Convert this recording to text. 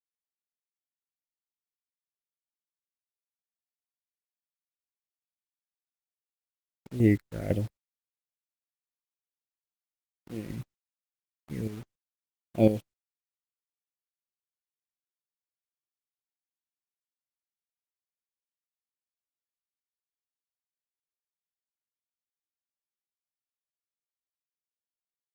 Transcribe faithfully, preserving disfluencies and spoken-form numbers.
Sí, claro. Sí, sí. A ver,